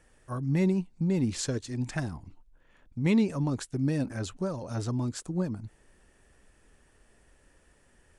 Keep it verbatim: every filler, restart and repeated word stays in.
are many, many such in town, many amongst the men as well as amongst the women.